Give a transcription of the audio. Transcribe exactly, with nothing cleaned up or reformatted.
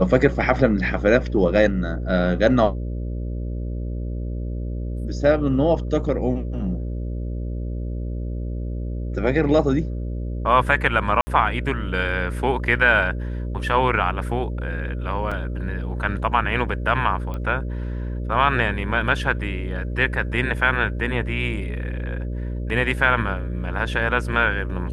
فاكر في حفلة من الحفلات وغنى آه غنى بسبب ان هو افتكر امه. انت فاكر اللقطة دي؟ اه فاكر لما رفع ايده لفوق كده وشاور على فوق، آه، اللي هو بن- وكان طبعا عينه بتدمع في وقتها. طبعا يعني م- مشهد يديك قد ايه ان فعلا الدنيا دي، آه، الدنيا دي فعلا ما- ملهاش اي لازمه غير لما